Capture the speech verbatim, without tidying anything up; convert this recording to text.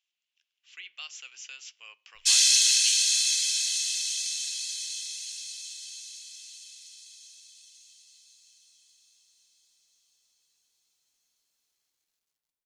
Free bus services were provided at Leeds.